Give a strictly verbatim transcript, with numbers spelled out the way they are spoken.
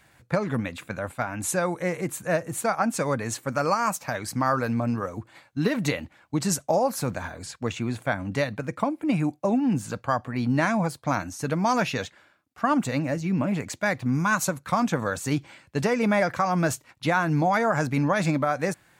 pilgrimage for their fans. So it's uh, it's and so it is for the last house Marilyn Monroe lived in, which is also the house where she was found dead. But the company who owns the property now has plans to demolish it, prompting, as you might expect, massive controversy. The Daily Mail columnist Jan Moyer has been writing about this.